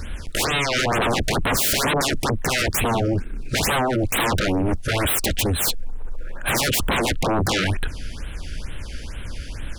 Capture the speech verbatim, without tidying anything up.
with those stitches. I was going to do that.